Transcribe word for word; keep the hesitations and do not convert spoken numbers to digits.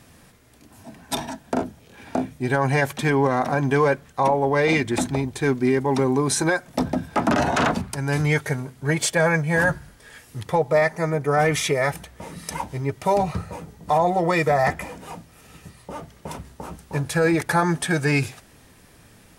You don't have to uh, undo it all the way, you just need to be able to loosen it. And then you can reach down in here and pull back on the drive shaft, and you pull all the way back until you come to the